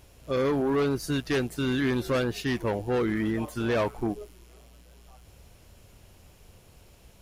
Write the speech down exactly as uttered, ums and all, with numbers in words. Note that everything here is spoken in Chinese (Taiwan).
而无论是建置运算系统或语音资料库